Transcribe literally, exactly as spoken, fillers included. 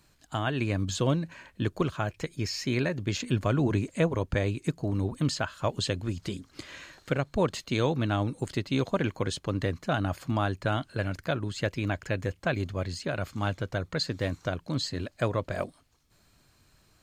Qal li hemm bżonn li kulħadd jissieled biex il-valuri Ewropej ikunu imsaħħa u segwiti. Fir-rapport tiegħu minn hawn u ftit ieħor il-korrispondent tagħna f'Malta Leonard Kallus jagħtina aktar dettalji dwar iż-żjara f'Malta tal-President tal-Kunsill Ewropew.